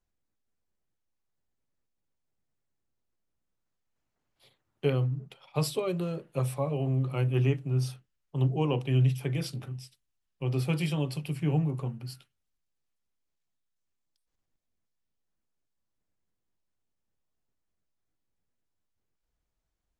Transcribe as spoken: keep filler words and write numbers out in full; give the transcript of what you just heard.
Ähm, hast du eine Erfahrung, ein Erlebnis von einem Urlaub, den du nicht vergessen kannst? Aber das hört sich so an, als ob du viel rumgekommen bist.